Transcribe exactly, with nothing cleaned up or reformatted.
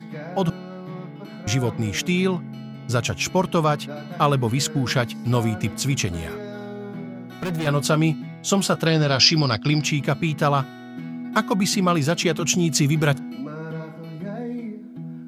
Od životný štýl, začať športovať alebo vyskúšať nový typ cvičenia. Pred Vianocami som sa trénera Šimona Klimčíka pýtala, ako by si mali začiatočníci vybrať